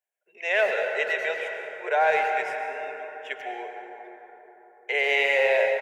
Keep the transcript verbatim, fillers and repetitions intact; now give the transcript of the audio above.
nela elementos culturais desse mundo, tipo, é,